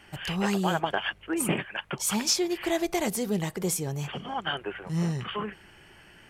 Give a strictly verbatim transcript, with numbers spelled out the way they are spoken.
とはいえまだまだ暑いんだなと。先週に比べたらずいぶん楽ですよね。そうなんですよ、うん、本当そういう